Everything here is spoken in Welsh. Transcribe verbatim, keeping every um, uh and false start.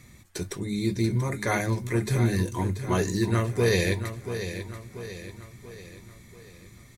Dydw i ddim ar gael bryd hynny, ond mae un ar ddeg.